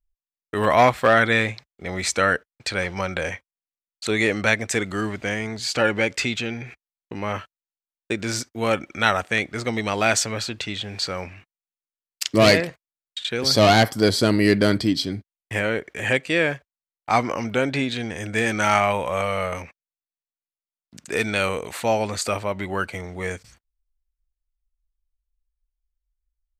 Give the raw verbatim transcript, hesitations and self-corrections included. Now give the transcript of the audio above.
We were off Friday, then we start today, Monday. So getting back into the groove of things. Started back teaching for my, I think this is what, not I think, this is going to be my last semester teaching, so. Like, yeah, chilling. So after the summer, you're done teaching? Hell, heck yeah. I'm I'm done teaching, and then I'll, uh, in the fall and stuff, I'll be working with